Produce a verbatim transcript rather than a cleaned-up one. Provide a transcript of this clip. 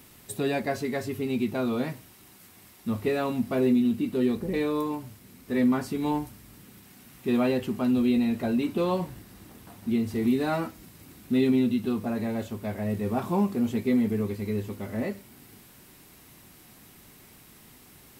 Esto ya casi casi finiquitado, ¿eh? Nos queda un par de minutitos, yo creo, tres máximo, que vaya chupando bien el caldito y enseguida medio minutito para que haga socarraet debajo, que no se queme pero que se quede socarraet.